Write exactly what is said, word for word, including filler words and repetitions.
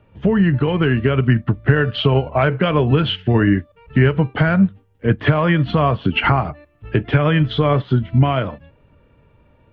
before you go there, you got to be prepared. So I've got a list for you. Do you have a pen? Italian sausage, hot. Italian sausage, mild.